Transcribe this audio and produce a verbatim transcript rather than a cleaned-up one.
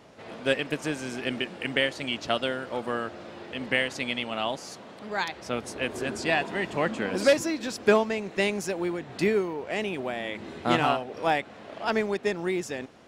the emphasis is em embarrassing each other over embarrassing anyone else. Right. So it's it's it's yeah, it's very torturous. It's basically just filming things that we would do anyway. You uh-huh. know, like I mean, within reason.